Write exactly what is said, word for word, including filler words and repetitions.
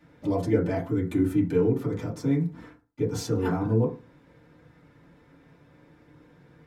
I'd love to go back with a goofy build for the cutscene. Get the silly armor look.